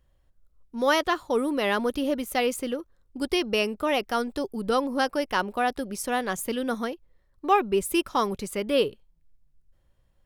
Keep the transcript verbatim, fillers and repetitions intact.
মই এটা সৰু মেৰামতিহে বিচাৰিছিলোঁ, গোটেই বেংকৰ একাউণ্টটো উদং হোৱাকৈ কাম কৰাটো বিচৰা নাছিলো নহয়! বৰ বেছি খং উঠিছে দেই।